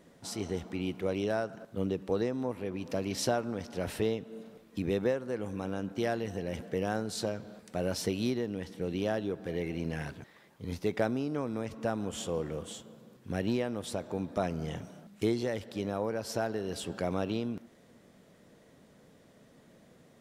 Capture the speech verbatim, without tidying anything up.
de espiritualidad donde podemos revitalizar nuestra fe y beber de los manantiales de la esperanza para seguir en nuestro diario peregrinar. En este camino no estamos solos. María nos acompaña. Ella es quien ahora sale de su camarín